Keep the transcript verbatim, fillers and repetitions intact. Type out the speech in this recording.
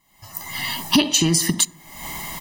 Hitches for